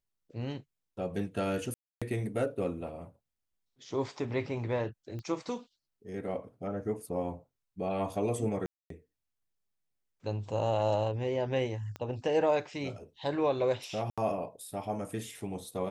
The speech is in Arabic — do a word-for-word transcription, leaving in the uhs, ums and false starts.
مم. طب انت شفت بريكنج باد ولا؟ شفت بريكنج باد، انت شفته؟ ايه رأيك؟ انا شفته اه، بخلصه مرة. ده انت مية مية. طب انت ايه رأيك فيه، لا حلو ولا وحش؟ الصراحة الصراحة ما فيش في مستوى